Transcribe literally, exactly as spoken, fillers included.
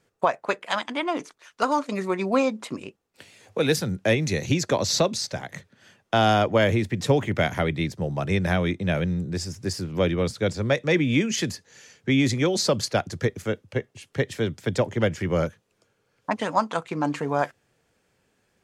quite quick. I mean, I don't know. It's, the whole thing is really weird to me. Well, listen, India, he's got a Substack uh, where he's been talking about how he needs more money and how he, you know, and this is this is where he wants to go. So maybe you should be using your Substack to pitch for, pitch, pitch for, for documentary work. I don't want documentary work.